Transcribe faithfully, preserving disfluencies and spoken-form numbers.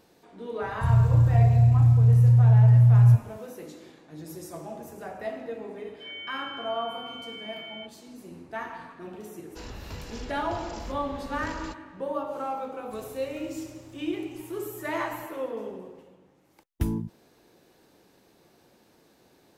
do lado, ou peguem uma folha separada e façam para vocês. Mas vocês só vão precisar até me devolver a prova que tiver com o xizinho, tá? Não precisa. Então, vamos lá. Boa prova para vocês e sucesso!